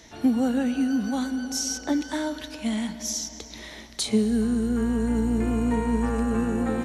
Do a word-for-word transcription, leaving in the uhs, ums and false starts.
Were you once an outcast too?